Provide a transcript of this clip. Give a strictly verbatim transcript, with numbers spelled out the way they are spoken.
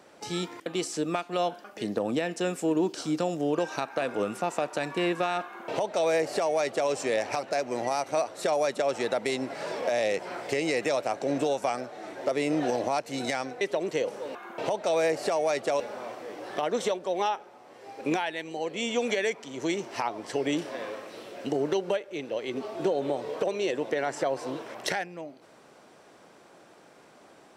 T 歷史脈絡，屏東縣政府如啟動娛樂學台文化發展計劃。學校嘅校外教學、學台文化校外教學，特別誒田野調查工作坊，特別文化體驗嘅總條。學校嘅校外教，啊，你想講啊，愛人無利用嘅機會行出嚟，無都要引到引落寞，當面都變啊消失，乾隆。